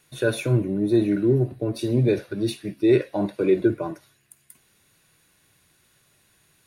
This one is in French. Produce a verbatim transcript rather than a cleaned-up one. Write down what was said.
La situation du musée du Louvre continue d'être discutée entre les deux peintres.